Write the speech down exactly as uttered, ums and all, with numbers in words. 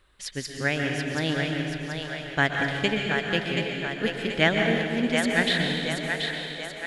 This was gray as plain, but it fitted my figure with fidelity and discretion.